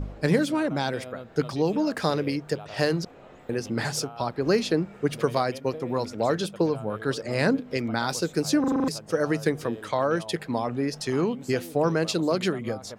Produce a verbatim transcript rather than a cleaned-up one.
And here's why it matters, Brett. The global economy depends on its massive population, which provides both the world's largest pool of workers and a massive consumer base for everything from cars to commodities to the aforementioned luxury goods.